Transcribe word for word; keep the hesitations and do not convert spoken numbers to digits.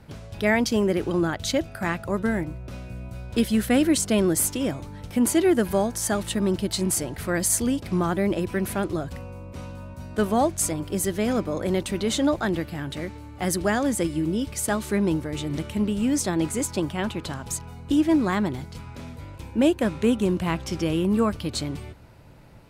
guaranteeing that it will not chip, crack, or burn. If you favor stainless steel, consider the Vault self-trimming kitchen sink for a sleek, modern apron front look. The Vault sink is available in a traditional undercounter as well as a unique self-rimming version that can be used on existing countertops, even laminate. Make a big impact today in your kitchen